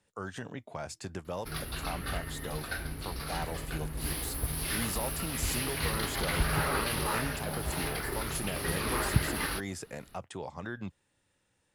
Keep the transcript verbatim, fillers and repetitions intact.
urgent request to develop a compact stove for battlefield use. The resulting single-burner stove can run any type of fuel, function at negative sixty degrees and up to one hundred